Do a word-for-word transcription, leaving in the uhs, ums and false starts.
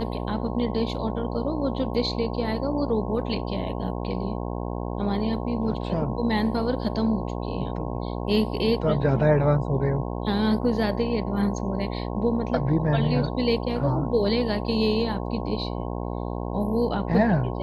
कि आप अपनी डिश ऑर्डर करो, वो जो डिश लेके आएगा वो रोबोट लेके आएगा आपके लिए। हमारे यहाँ पे वो अच्छा। वो मैन पावर खत्म हो चुकी है तो, यहाँ एक एक तो आप ज्यादा एडवांस हो गए हो। हाँ, कुछ ज्यादा ही एडवांस हो रहे हैं वो, मतलब अभी मैंने प्रॉपरली उसमें लेके आएगा, वो हाँ बोलेगा कि ये ये आपकी डिश है और वो आपको है।